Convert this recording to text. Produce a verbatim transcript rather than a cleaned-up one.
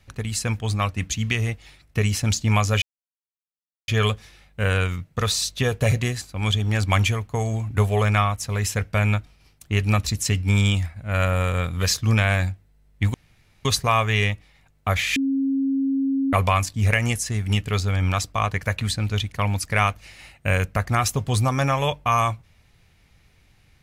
který jsem poznal, ty příběhy, který jsem s nima zažil. Prostě tehdy samozřejmě s manželkou dovolená celý srpen, třicet jedna dní ve slunné Jugoslávii až k albánské hranici vnitrozemím nazpátek, taky už jsem to říkal moc krát, tak nás to poznamenalo a